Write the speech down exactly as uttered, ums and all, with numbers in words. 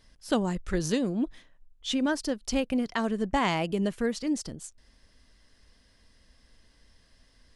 So I presume she must have taken it out of the bag in the first instance.